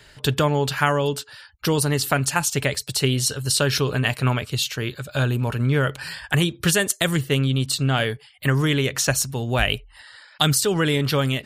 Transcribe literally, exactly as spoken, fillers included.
Doctor Donald Harold draws on his fantastic expertise of the social and economic history of early modern Europe, and he presents everything you need to know in a really accessible way. I'm still really enjoying it